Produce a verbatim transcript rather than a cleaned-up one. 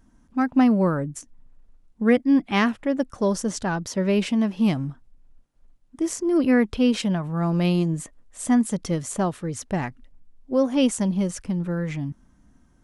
Mark my words, written after the closest observation of him. This new irritation of Romayne's sensitive self-respect will hasten his conversion.